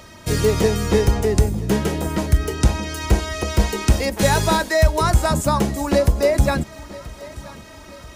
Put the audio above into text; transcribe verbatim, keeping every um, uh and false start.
If ever there was a song to lift Bajan